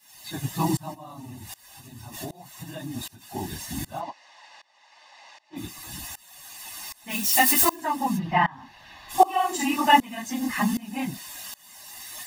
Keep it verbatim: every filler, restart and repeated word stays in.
교통 상황 확인하고 헤드라인 뉴스 듣고 오겠습니다. 네, 이 시각 교통정보입니다. 폭염주의보가 내려진 강릉은